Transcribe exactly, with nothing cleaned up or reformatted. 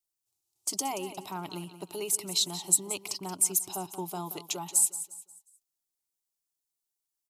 Today, apparently, the police commissioner has nicked Nancy's purple velvet dress.